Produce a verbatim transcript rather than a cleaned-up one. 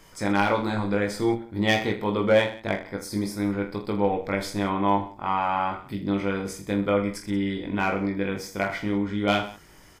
národného dresu v nejakej podobe, tak si myslím, že toto bolo presne ono a vidno, že si ten belgický národný dres strašne užíva.